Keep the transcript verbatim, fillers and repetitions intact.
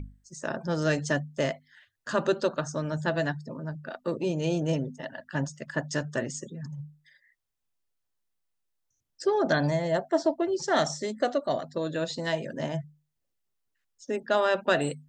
しさ、覗いちゃって、株とかそんな食べなくてもなんか、ういいね、いいね、みたいな感じで買っちゃったりするよね。そうだね。やっぱそこにさ、スイカとかは登場しないよね。スイカはやっぱり